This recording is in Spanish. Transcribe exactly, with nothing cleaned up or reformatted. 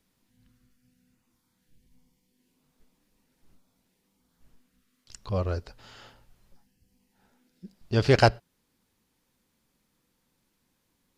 Correcto. Yo fíjate,